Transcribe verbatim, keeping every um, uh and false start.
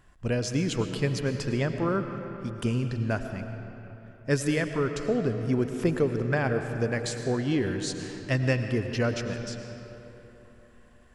But as these were kinsmen to the emperor, he gained nothing. As the emperor told him he would think over the matter for the next four years and then give judgment.